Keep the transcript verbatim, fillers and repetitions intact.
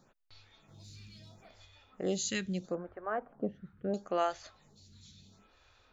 решебник по математике шестой класс